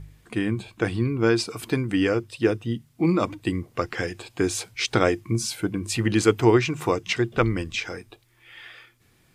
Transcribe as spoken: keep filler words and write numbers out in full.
gehend der Hinweis auf den Wert, ja die Unabdingbarkeit des Streitens für den zivilisatorischen Fortschritt der Menschheit.